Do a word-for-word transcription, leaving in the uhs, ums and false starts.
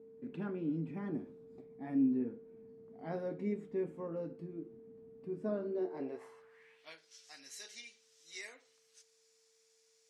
coming in China, and uh, as a gift for the two, two thousand thirty year,